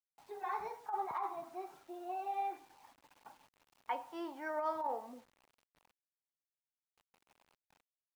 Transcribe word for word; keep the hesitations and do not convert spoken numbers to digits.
Tomorrow is coming out of this game. I see Jerome.